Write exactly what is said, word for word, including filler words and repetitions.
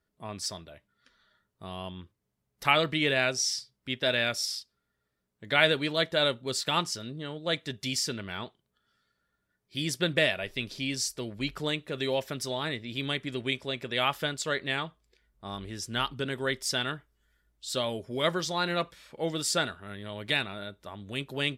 on Sunday. Um, Tyler Biadasz beat that ass. A guy that we liked out of Wisconsin, you know, liked a decent amount. He's been bad. I think he's the weak link of the offensive line. I think he might be the weak link of the offense right now. Um, he's not been a great center. So whoever's lining up over the center, uh, you know, again, I, I'm wink, wink,